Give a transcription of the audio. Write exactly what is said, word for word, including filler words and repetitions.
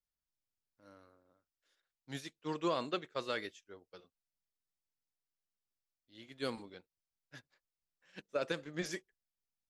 Ha. Müzik durduğu anda bir kaza geçiriyor bu kadın. İyi gidiyorum bugün. Zaten bir müzik